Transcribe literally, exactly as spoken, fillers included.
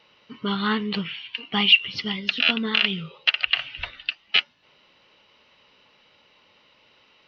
überraten, so beispielsweise Super Mario.